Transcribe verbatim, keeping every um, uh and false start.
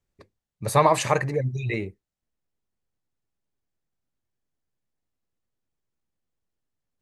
بس انا ما اعرفش الحركه دي بيعملوها ليه.